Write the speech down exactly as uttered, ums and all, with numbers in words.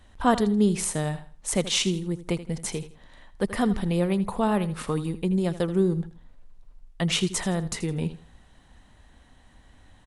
"Pardon me, sir," said she with dignity. "The company are inquiring for you in the other room." And she turned to me.